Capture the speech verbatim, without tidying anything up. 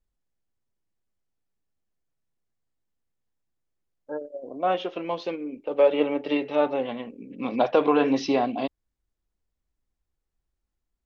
والله شوف، الموسم تبع ريال مدريد هذا يعني نعتبره للنسيان.